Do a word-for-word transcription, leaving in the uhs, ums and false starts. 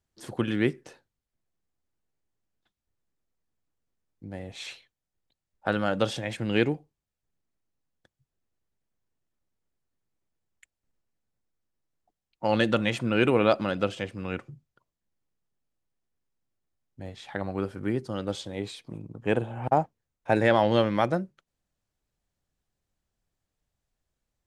في كل بيت. ماشي. هل ما نقدرش نعيش من غيره؟ هو نقدر نعيش من غيره ولا لا ما نقدرش نعيش من غيره؟ ماشي، حاجة موجودة في البيت وما نقدرش نعيش من غيرها. هل هي معمولة من معدن؟